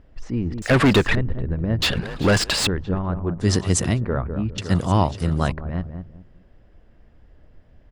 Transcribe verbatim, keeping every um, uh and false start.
seized every dependent in the mansion, lest Sir John would visit his anger on each and all in like manner.